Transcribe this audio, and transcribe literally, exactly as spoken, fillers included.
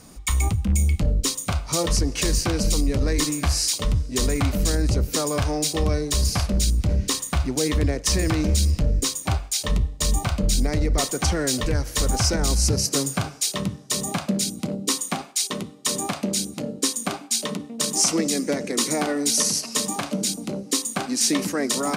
Hugs and kisses from your ladies, your lady friends, your fellow homeboys. You're waving at Timmy. Now you're about to turn deaf for the sound system. Swinging back in Paris, you see Frank Rock.